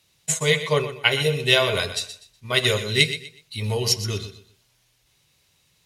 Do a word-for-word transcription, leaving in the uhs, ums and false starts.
fue con I Am The Avalanche, Major League y Most Blood.